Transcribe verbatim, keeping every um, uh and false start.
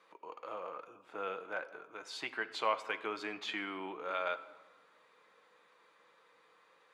uh, the that the secret sauce that goes into uh,